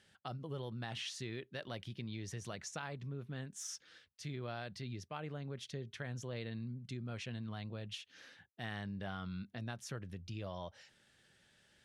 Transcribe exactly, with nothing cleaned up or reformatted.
a little mesh suit that like he can use his like side movements to uh, to use body language to translate and do motion and language, and um, and that's sort of the deal.